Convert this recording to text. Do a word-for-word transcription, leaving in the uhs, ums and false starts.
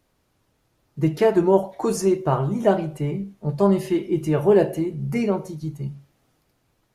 Des cas de mort causés par l'hilarité ont en effet été relatés dès l'Antiquité.